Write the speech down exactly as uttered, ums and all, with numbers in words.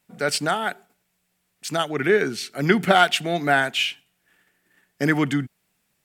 That's not, it's not what it is. A new patch won't match, and it will do